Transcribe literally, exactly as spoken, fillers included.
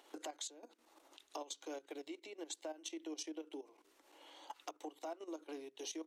de taxa els que acreditin estar en situació d'atur, aportant l'acreditació